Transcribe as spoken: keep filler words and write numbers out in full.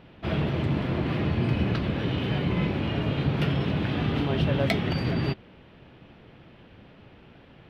माशाल्लाह।